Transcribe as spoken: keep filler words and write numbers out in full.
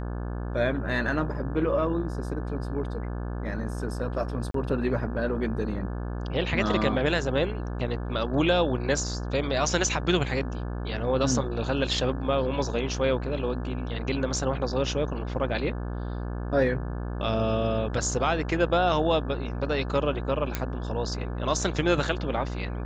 فاهم يعني. انا بحب له قوي سلسله ترانسبورتر، يعني السلسله بتاعت ترانسبورتر دي بحبها له جدا يعني. هي الحاجات اللي كان اه بيعملها زمان كانت مقبوله، والناس فاهم اصلا الناس حبته بالحاجات دي. يعني هو ده اصلا امم اللي خلى الشباب ما وهم صغيرين شويه وكده، اللي هو الجيل يعني جيلنا مثلا واحنا صغير شويه كنا بنتفرج عليه. ايوه. آه بس بعد كده بقى هو ب- بدأ يكرر يكرر لحد ما خلاص. يعني انا اصلا الفيلم ده دخلته بالعافيه يعني.